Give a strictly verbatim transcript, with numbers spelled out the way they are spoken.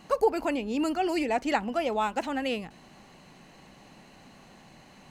ก็กูเป็นคนอย่างนี้มึงก็รู้อยู่แล้วทีหลังมึงก็อย่าวางก็เท่านั้นเองอะ